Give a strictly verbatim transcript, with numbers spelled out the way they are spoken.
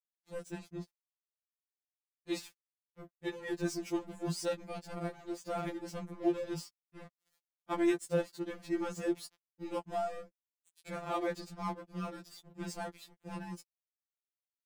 tatsächlich. Ich bin mir dessen schon bewusst seit ein paar Tagen, dass da einiges am Brodeln ist. Aber jetzt, da ich zu dem Thema selbst nochmal gearbeitet habe, gerade das, weshalb ich gerade jetzt